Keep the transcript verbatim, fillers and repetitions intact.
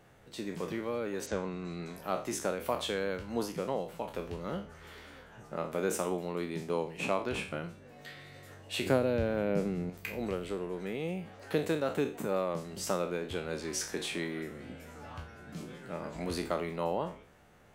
ci dimpotrivă, este un artist care face muzică nouă, foarte bună. Vedeți albumul lui din două mii șaptesprezece. Și care umblă în jurul lumii, cântând atât uh, standarde de Genesis, cât și uh, muzica lui nouă.